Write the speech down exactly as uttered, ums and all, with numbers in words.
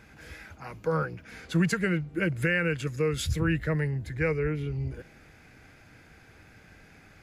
uh, burned. So we took advantage of those three coming together, and